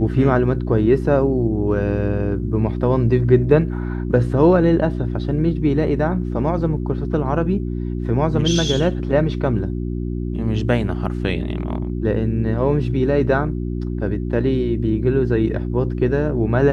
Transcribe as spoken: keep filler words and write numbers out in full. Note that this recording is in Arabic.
وفيه امم معلومات كويسة وبمحتوى نضيف جدا. بس هو للأسف عشان مش بيلاقي دعم، فمعظم الكورسات العربي في معظم المجالات مش هتلاقيها مش كاملة، مش باينة حرفيا يعني ما- لأن هو مش بيلاقي دعم. فبالتالي بيجيله زي إحباط كده وملل